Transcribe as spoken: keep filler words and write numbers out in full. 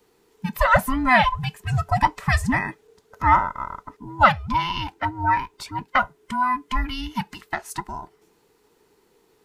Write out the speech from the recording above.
It's awesome that it makes me look like a prisoner. Uh, one day, I went to an outdoor dirty hippie festival.